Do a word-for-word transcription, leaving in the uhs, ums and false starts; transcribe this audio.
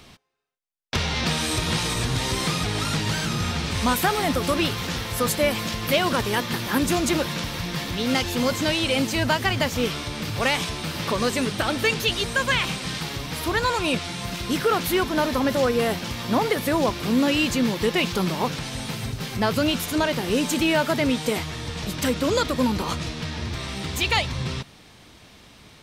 政宗とトビー、そしてゼオが出会ったダンジョンジム、みんな気持ちのいい連中ばかりだし、俺このジム断然気に入ったぜ。それなのにいくら強くなるためとはいえ、なんでゼオはこんないいジムを出て行ったんだ？謎に包まれた エイチディー アカデミーって一体どんなとこなんだ？次回